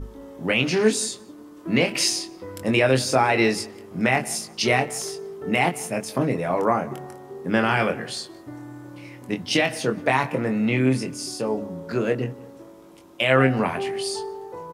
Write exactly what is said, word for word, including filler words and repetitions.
Rangers, Knicks, and the other side is Mets, Jets, Nets. That's funny, they all rhyme. And then Islanders. The Jets are back in the news. It's so good. Aaron Rodgers.